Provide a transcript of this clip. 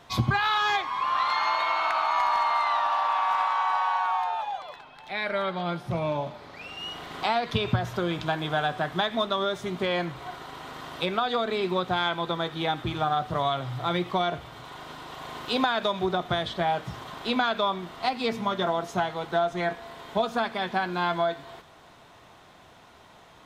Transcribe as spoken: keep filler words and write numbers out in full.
Sprite! Erről van szó. Elképesztő itt lenni veletek. Megmondom őszintén, én nagyon régóta álmodom egy ilyen pillanatról, amikor imádom Budapestet, imádom egész Magyarországot, de azért hozzá kell tennem, hogy